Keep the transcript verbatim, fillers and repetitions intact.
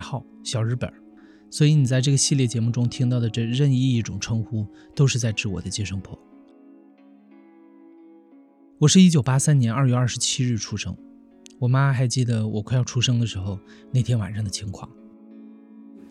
号小日本，所以你在这个系列节目中听到的这任意一种称呼都是在指我的接生婆。我是一九八三年二月二十七日出生，我妈还记得我快要出生的时候那天晚上的情况。